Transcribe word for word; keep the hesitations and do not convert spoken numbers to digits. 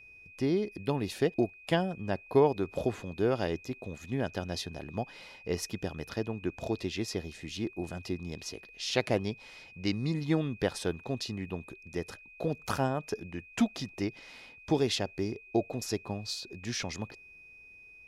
Dans les faits, aucun accord de profondeur a été convenu internationalement, ce qui permettrait donc de protéger ces réfugiés au vingt et unième siècle. Chaque année, des millions de personnes continuent donc d'être contraintes de tout quitter pour échapper aux conséquences du changement climatique.